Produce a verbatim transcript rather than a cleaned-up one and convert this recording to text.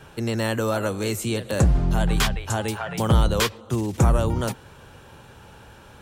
ඉන්නේ නෑඩෝ අර වේසියට හරි හරි මොනාද ඔට්ටු පර වුණත්